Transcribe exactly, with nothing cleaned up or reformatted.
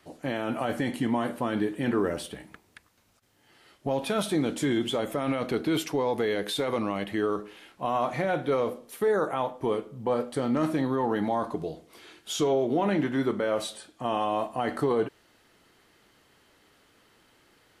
and I think you might find it interesting. While testing the tubes, I found out that this twelve A X seven right here uh, had uh, fair output, but uh, nothing real remarkable. So wanting to do the best uh, I could,